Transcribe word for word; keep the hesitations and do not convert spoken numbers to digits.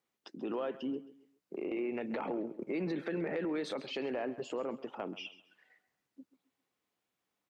دلوقتي ينجحوه، ينزل فيلم حلو يسقط عشان العيال الصغيره ما بتفهمش.